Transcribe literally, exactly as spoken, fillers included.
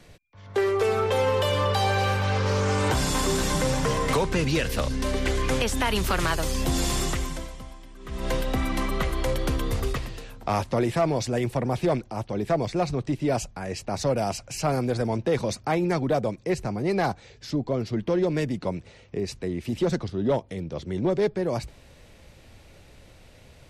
COPE Bierzo. Estar informado. Actualizamos la información, actualizamos las noticias a estas horas. Sant Andrés de Montejos ha inaugurado esta mañana su consultorio médico. Este edificio se construyó en dos mil nueve, pero hasta